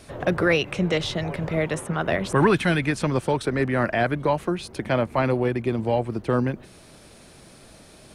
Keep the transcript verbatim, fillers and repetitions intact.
a great condition compared to some others. We're really trying to get some of the folks that maybe aren't avid golfers to kind of find a way to get involved with the tournament.